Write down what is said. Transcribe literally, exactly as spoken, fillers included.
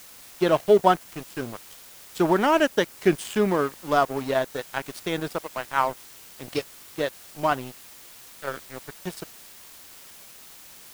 get a whole bunch of consumers. So we're not at the consumer level yet that I could stand this up at my house and get get money or you know, participate